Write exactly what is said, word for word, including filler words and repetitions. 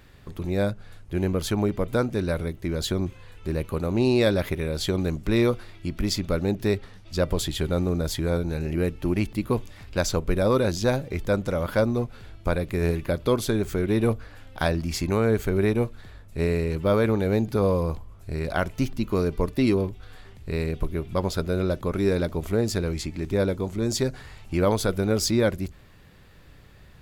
Oportunidad de una inversión muy importante, la reactivación de la economía, la generación de empleo y principalmente ya posicionando una ciudad en el nivel turístico. Las operadoras ya están trabajando para que desde el catorce de febrero al diecinueve de febrero eh, va a haber un evento eh, artístico deportivo, eh, porque vamos a tener la corrida de la Confluencia, la bicicleteada de la Confluencia, y vamos a tener sí artistas